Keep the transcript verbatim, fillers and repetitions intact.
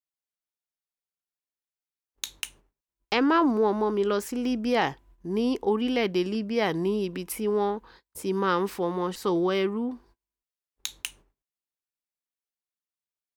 Ẹ má mú ọmọ mi lọ sí Libya ní orílẹ̀-èdè Libya ní ibi tí wọ́n ti máa ń fọmọ ṣòwò ẹrú.